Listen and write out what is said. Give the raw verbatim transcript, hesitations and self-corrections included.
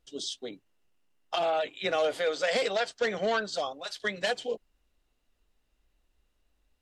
was sweet. Uh, you know, if it was like, hey, let's bring horns on, let's bring, that's what